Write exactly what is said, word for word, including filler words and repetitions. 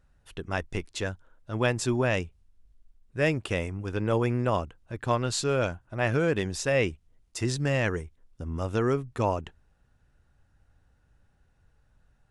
at my picture and went away. Then came, with a knowing nod, a connoisseur, and I heard him say, "'Tis Mary, the Mother of God."